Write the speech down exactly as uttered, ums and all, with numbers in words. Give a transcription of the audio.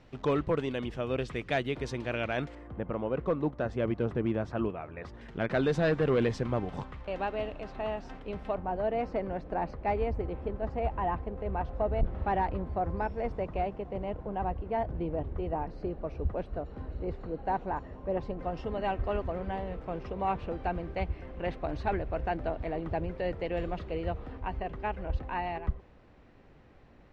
alcohol por dinamizadores de calle que se encargarán de promover conductas y hábitos de vida saludables. La alcaldesa de Teruel es Emma Buj. Eh, va a haber esos informadores en nuestras calles dirigiéndose a la gente más joven para informarles de que hay que tener una vaquilla divertida, sí, por supuesto, disfrutarla, pero sin consumo de alcohol, con un consumo absolutamente responsable. Por tanto, el Ayuntamiento de Teruel hemos querido acercarnos a